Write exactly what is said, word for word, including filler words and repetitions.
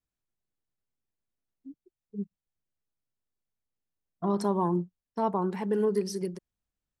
اه طبعا. طبعا بحب النودلز جدا.